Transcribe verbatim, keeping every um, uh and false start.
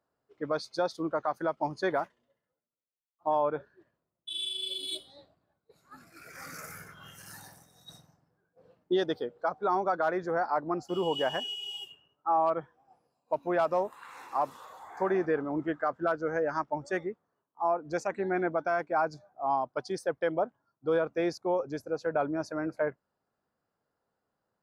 कि बस जस्ट उनका काफिला पहुंचेगा और ये देखिए काफिलाओं का गाड़ी जो है आगमन शुरू हो गया है। और पप्पू यादव अब थोड़ी देर में उनकी काफिला जो है यहाँ पहुँचेगी। और जैसा कि मैंने बताया कि आज पच्चीस सितंबर दो हज़ार तेईस को जिस तरह से डालमिया सीमेंट फैक्ट्री